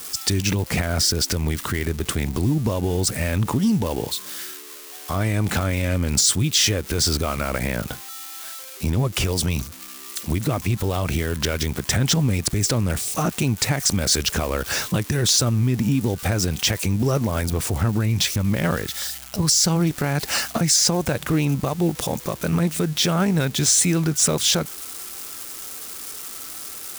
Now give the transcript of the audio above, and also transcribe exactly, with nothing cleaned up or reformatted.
digital caste system we've created between blue bubbles and green bubbles. I am Kayam, and sweet shit, this has gotten out of hand. You know what kills me? We've got people out here judging potential mates based on their fucking text message color, like they're some medieval peasant checking bloodlines before arranging a marriage. Oh, sorry, Brad. I saw that green bubble pop up and my vagina just sealed itself shut.